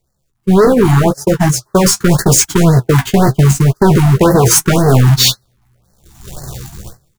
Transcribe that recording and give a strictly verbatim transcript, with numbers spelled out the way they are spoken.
The area also has cross-country skiing opportunities including Devil's Sky Ranch.